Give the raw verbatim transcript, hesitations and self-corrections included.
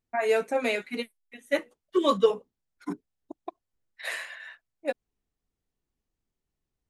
Aí eu também, eu queria ser tudo.